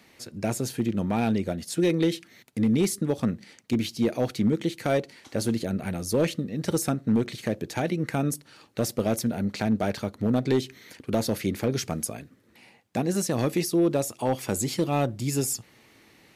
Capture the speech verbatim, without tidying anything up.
Das ist für die Normalanleger nicht zugänglich. In den nächsten Wochen gebe ich dir auch die Möglichkeit, dass du dich an einer solchen interessanten Möglichkeit beteiligen kannst. Das bereits mit einem kleinen Beitrag monatlich. Du darfst auf jeden Fall gespannt sein. Dann ist es ja häufig so, dass auch Versicherer dieses